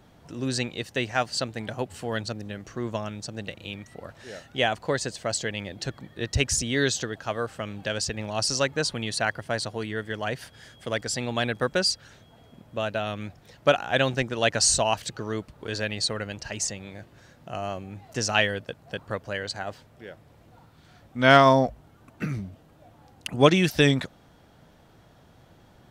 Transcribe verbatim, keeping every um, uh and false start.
losing if they have something to hope for and something to improve on and something to aim for. Yeah, yeah, of course it's frustrating. It took it takes years to recover from devastating losses like this when you sacrifice a whole year of your life for like a single-minded purpose. But um, but I don't think that like a soft group is any sort of enticing um, desire that, that pro players have. Yeah. Now, what do you think